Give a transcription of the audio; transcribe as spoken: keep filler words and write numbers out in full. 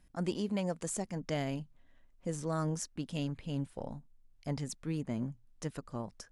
On the evening of the second day, his lungs became painful and his breathing difficult.